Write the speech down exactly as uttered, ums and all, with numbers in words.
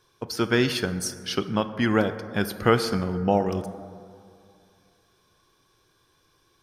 Observations should not be read as personal morals.